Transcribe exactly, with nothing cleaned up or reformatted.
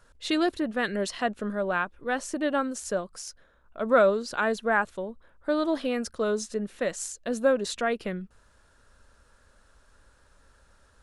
She lifted Ventnor's head from her lap, rested it on the silks, arose, eyes wrathful, her little hands closed in fists, as though to strike him.